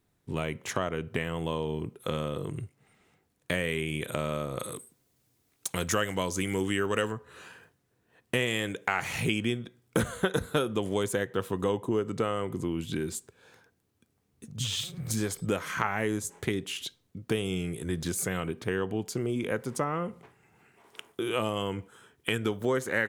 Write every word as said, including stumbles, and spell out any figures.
like try to download um, a uh, a Dragon Ball Z movie or whatever, and I hated the voice actor for Goku at the time because it was just just the highest pitched thing, and it just sounded terrible to me at the time. Um, and the voice actor